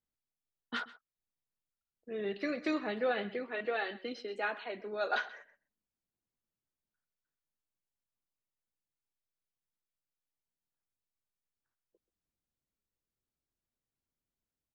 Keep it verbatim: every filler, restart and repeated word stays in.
对，《甄甄嬛传》《甄嬛传》真学家太多了。